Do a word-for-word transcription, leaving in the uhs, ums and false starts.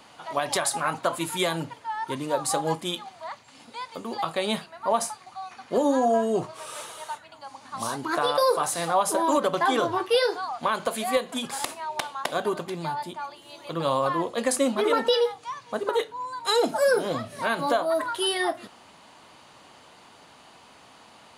Wajas, mantap Vivian. Jadi nggak bisa multi. Aduh, kayaknya. Awas. Uh. Mantap. Pasen, awas. Uh, double kill. Mantap Vivian. Ti. Aduh, tapi mati. Aduh, nggak. Aduh. Eh, gas nih. Mati. Mati nih. Mati, mati. Mm. Mm. Mantap.